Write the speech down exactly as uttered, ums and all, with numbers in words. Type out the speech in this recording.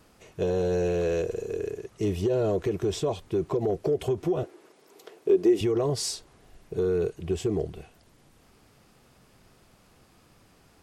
euh, et vient en quelque sorte comme en contrepoint euh, des violences euh, de ce monde.